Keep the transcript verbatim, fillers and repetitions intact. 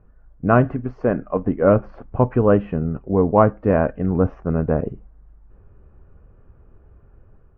Ninety percent of the Earth's population were wiped out in less than a day.